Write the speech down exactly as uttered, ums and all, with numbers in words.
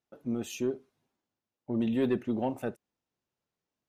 Monsieur, au milieu des plus grandes fatigues.